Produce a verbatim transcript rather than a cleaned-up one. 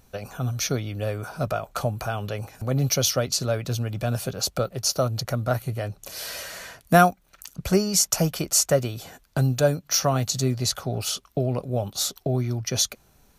And I'm sure you know about compounding. When interest rates are low, it doesn't really benefit us, but it's starting to come back again. Now, please take it steady and don't try to do this course all at once, or you'll just